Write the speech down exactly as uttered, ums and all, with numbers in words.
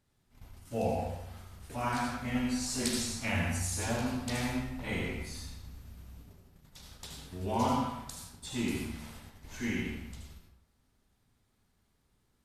four, five, and six, and seven, and eight. One, two, three,